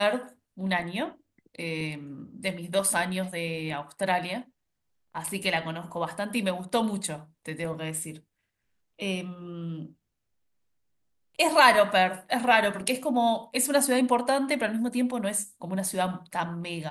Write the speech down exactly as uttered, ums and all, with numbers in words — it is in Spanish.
un año, eh, de mis dos años de Australia, así que la conozco bastante y me gustó mucho, te tengo que decir. Em, es raro, Perth, es raro, porque es como, es una ciudad importante, pero al mismo tiempo no es como una ciudad tan mega.